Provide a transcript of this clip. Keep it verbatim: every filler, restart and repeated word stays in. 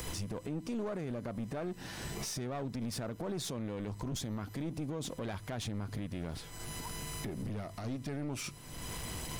¿En qué lugares de la capital se va a utilizar? ¿Cuáles son los, los cruces más críticos o las calles más críticas? Eh, mira, ahí tenemos